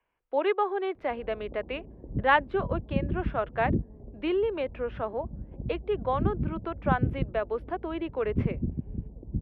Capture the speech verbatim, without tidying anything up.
পরিবহনের চাহিদা মেটাতে রাজ্য ও কেন্দ্র সরকার দিল্লি মেট্রো সহ একটি গণদ্রুত ট্রানজিট ব্যবস্থা তৈরি করেছে।